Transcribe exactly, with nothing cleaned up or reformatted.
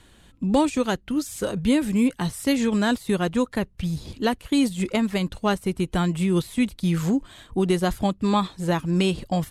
Bonjour à tous, bienvenue à ce journal sur Radio Kapi. La crise du M vingt-trois s'est étendue au sud Kivu où des affrontements armés ont